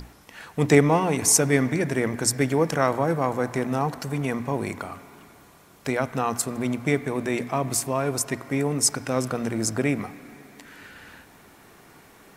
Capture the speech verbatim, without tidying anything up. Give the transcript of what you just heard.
Un tie mājas saviem biedriem, kas bija otrā vaivā, vai tie nāktu viņiem palīgā. Tie atnāca un viņi piepildīja abas vaivas tik pilnas, ka tās gandrīz grima.